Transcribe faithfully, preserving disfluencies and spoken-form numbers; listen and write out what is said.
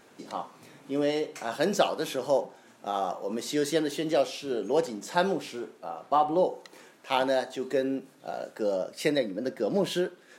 啊，因为啊很早的时候啊，我们西游仙的宣教士罗景参牧师啊巴布洛，他呢就跟呃葛现在你们的葛牧师